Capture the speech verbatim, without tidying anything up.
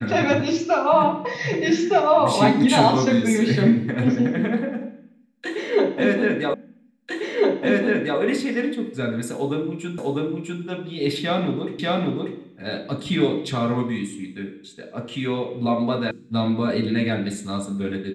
Evet işte o. İşte Bir o. şey Bak yine az uçurma çok büyüsü. duymuşum. Evet evet ya, evet evet ya, öyle şeyleri çok güzeldi. Mesela odanın ucunda, odanın ucunda bir eşyan olur. Eşyan olur. Ee, Akio çağırma büyüsüydü. İşte Akio lamba der. Lamba eline gelmesi lazım böyle